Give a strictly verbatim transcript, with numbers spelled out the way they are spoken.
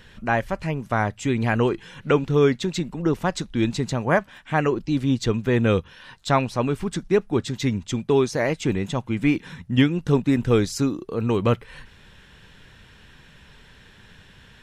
Đài Phát thanh và Truyền hình Hà Nội. Đồng thời, chương trình cũng được phát trực tuyến trên trang web hanoitv chấm vn. Trong sáu mươi phút trực tiếp của chương trình, chúng tôi sẽ chuyển đến cho quý vị những thông tin thời sự nổi bật.